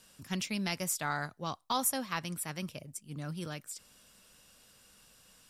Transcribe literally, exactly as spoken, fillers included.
country megastar while also having seven kids. You know he likes to